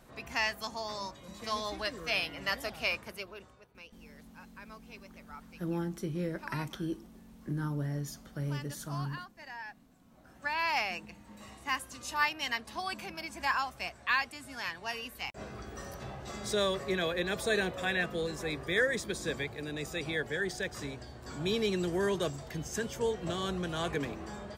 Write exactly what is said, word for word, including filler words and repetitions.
because the whole Dole Whip thing, and that's okay because it went with my ears. Uh, I'm okay with it, Rob. Thank I you. want to hear Aki Nawaz play Plan the song. Full outfit up. Craig has to chime in. I'm totally committed to that outfit at Disneyland. What do you say? So, you know, an upside-down pineapple is a very specific, and then they say here, very sexy, meaning in the world of consensual non-monogamy.